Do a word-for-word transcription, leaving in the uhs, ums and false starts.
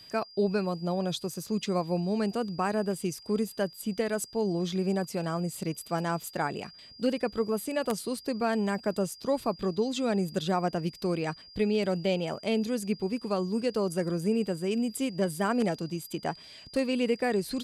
Обемот на она што се случува во моментот бара да се искористат сите расположливи национални средства на Австралија. Додека прогласената состојба на катастрофа продолжува низ државата Викторија, премиерот Даниел Ендрюс ги повикува луѓето од загрозените заедници да заминат од истите. Тој вели дека ресурсите